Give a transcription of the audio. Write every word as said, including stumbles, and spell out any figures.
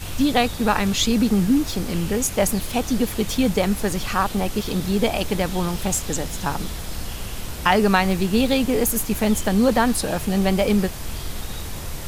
Direkt über einem schäbigen Hühnchenimbiss, dessen fettige Frittierdämpfe sich hartnäckig in jede Ecke der Wohnung festgesetzt haben. Allgemeine W G-Regel ist es, die Fenster nur dann zu öffnen, wenn der Imbiss